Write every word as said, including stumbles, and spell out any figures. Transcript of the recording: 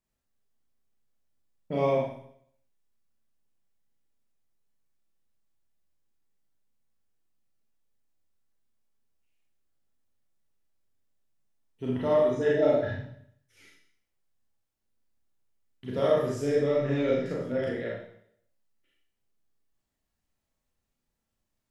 اه. طب بتعرف ازاي بقى؟ بتعرف ازاي بقى ان هي اللي هتكسب في الاخر يعني؟